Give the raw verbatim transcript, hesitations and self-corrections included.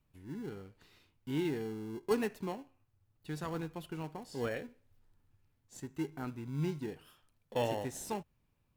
vu. Euh, et euh, honnêtement, tu veux savoir honnêtement ce que j'en pense ? Ouais. C'était un des meilleurs. Oh. C'était cent